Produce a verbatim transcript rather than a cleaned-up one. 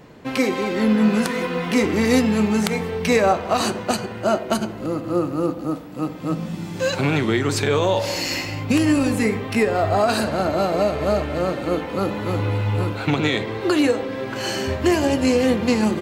새끼야. 어머니 왜 이러세요? 이놈 새끼야. 할머니. 그래요. 내가 네 할매요.